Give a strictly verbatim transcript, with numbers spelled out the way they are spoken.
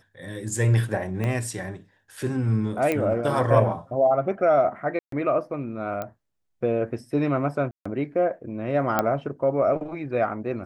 آه، ازاي نخدع الناس، يعني فيلم في ايوه ايوه، منتهى انا فاهم. الروعة. هو على فكره حاجه جميله اصلا، آه، في في السينما مثلا في امريكا، ان هي ما عليهاش رقابه قوي زي عندنا.